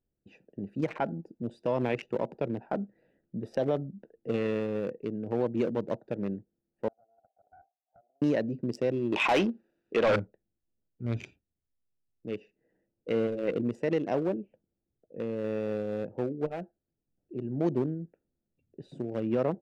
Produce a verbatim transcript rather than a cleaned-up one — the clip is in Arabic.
إن في حد مستوى معيشته أكتر من حد بسبب آه إن هو بيقبض أكتر منه. فأني أديك مثال حي، إيه رأيك؟ ماشي ماشي. آه المثال الأول آه هو المدن الصغيرة